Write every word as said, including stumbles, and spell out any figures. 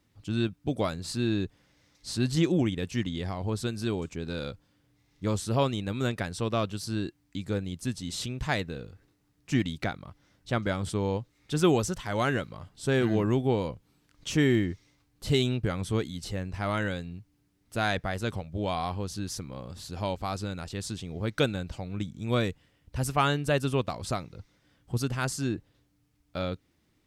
就是不管是实际物理的距离也好，或甚至我觉得有时候你能不能感受到就是一个你自己心态的距离感嘛？像比方说，就是我是台湾人嘛，所以我如果去听，比方说以前台湾人在白色恐怖啊，或是什么时候发生了哪些事情，我会更能同理，因为它是发生在这座岛上的，或是它是呃